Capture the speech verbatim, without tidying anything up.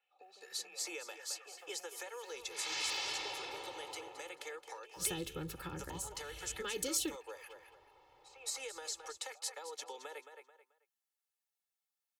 C M S is the federal agency responsible for implementing Medicare Part D, decided to run for Congress. The voluntary prescription My district program. C M S protects eligible Medicare.